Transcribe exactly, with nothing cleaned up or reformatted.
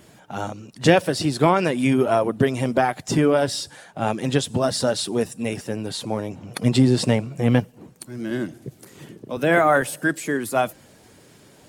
Um, Jeff, as he's gone, that you uh, would bring him back to us um, and just bless us with Nathan this morning. In Jesus' name, amen. Amen. Well, there are scriptures I've